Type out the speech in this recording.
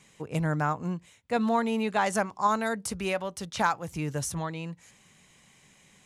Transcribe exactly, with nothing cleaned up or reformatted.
Intermountain. Good morning, you guys. I'm honored to be able to chat with you this morning.